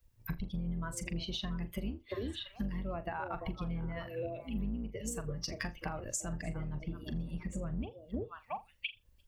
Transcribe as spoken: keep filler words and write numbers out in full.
අපි ගෙනෙන මාසික විශේෂාංග අතරින් අඟහරුවාද අපි ගෙනෙන විනිවිද සමාජ කතිකාවත සමග දැන් අපි මේ එකතු වන්නේ